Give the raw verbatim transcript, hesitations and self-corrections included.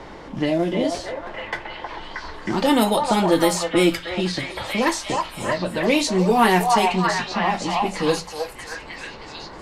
There it is. I don't know what's under this big piece of plastic here, but the reason why I've taken this apart is because